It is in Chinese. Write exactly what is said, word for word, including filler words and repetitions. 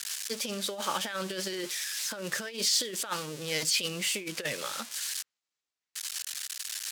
是听说好像就是很可以释放你的情绪，对吗？